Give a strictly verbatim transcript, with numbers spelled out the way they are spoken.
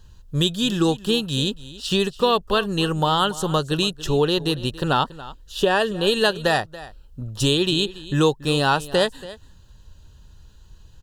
मिगी लोकें गी शिड़का उप्पर निर्माण-समग्गरी छोड़े दे दिक्खना शैल नेईं लगदा ऐ जेह्ड़ी लोकें आस्तै